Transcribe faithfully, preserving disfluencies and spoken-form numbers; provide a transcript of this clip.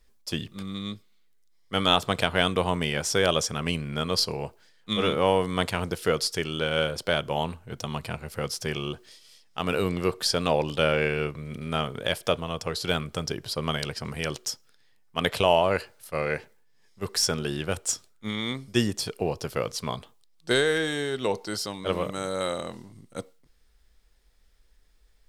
typ. Mm. Men att man kanske ändå har med sig alla sina minnen och så. Mm. Och, och man kanske inte föds till eh, spädbarn, utan man kanske föds till ja, men, ung vuxen ålder när, efter att man har tagit studenten typ. Så att man är liksom helt, man är klar för vuxenlivet. Mm. Dit återföds man. Det låter som eh, ett,